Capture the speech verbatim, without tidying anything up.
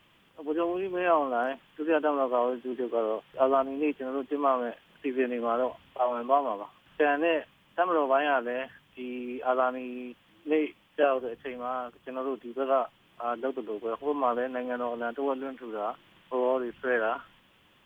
ဗိုလ်ချုပ်မှူးကြီးမင်းအောင်လှိုင်ဒုတိယတပ်မတော်ကာကွယ်ရေးဦးစီးချုပ်ကတော့အာဇာနည်နေ့ကျွန်တော်တို့ကျင်းပမယ့်အစီအစဉ်တွေမှာတော့ပါဝင်သွားမှာပါ။ကျန်တဲ့တပ်မတော်ပိုင်းကလည်းဒီအာဇာနည်နေ့ကြောက်တဲ့အချိန်မှာကျွန်တော်တို့ဒီဘက်ကအာလုပ်တယ်လို့ပဲဟိုမှာလည်းနိုင်ငံတော်အလံတဝက်လွှင့်ထူတာဟိုဟောတွေဆွဲတာ